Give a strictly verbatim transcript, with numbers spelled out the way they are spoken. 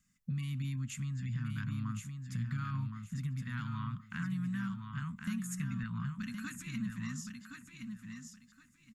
maybe, which means we have maybe, about a month to go. Is it going to be that long? I don't even know. I don't think it's going to be that long, but it could be, and if it is, but it could be, and if it is, but it could be.